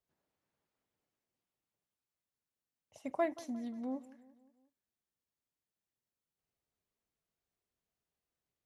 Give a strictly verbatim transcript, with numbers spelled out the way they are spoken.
C'est quoi le Kidibou?